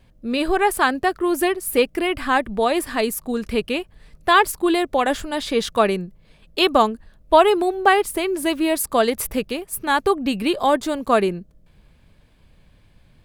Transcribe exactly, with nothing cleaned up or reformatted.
Mehra সান্তাক্রুজের sacred heart boys high school থেকে তাঁর স্কুলের পড়াশোনা শেষ করেন এবং পরে মুম্বাইয়ের সেন্ট জেভিয়ার্স কলেজ থেকে স্নাতক ডিগ্রি অর্জন করেন।